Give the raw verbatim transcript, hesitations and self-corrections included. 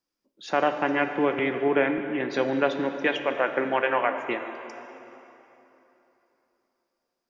Sara Zañartu Egirguren y en segundas nupcias con Raquel Moreno García.